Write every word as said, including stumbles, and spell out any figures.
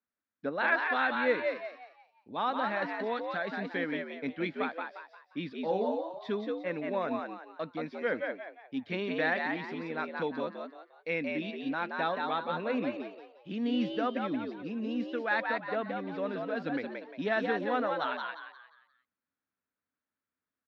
The last five years, Wilder has fought Tyson Fury in three fights. He's oh two and one against Fury. He came back recently in October and beat, knocked out Robert Helenius. He needs W's. He needs to rack up W's on his resume. He hasn't won a lot.